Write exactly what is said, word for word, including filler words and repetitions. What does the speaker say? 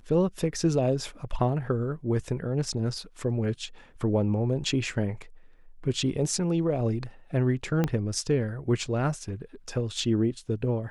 Philip fixed his eyes upon her with an earnestness from which, for one moment, she shrank. But she instantly rallied, and returned him a stare which lasted till she reached the door.